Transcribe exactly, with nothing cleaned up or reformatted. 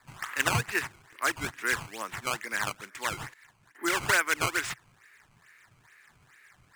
And I just, I just dressed once, not going to happen twice. We also have another